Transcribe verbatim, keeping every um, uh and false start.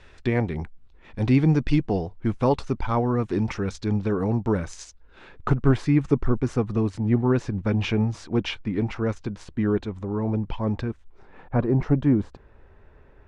standing, and even the people who felt the power of interest in their own breasts could perceive the purpose of those numerous inventions which the interested spirit of the Roman pontiff had introduced